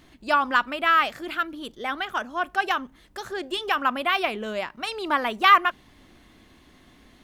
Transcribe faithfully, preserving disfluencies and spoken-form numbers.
ยอมรับไม่ได้คือทำผิดแล้วไม่ขอโทษก็ยอมก็คือยิ่งยอมรับไม่ได้ใหญ่เลยอ่ะไม่มีมารยาทมาก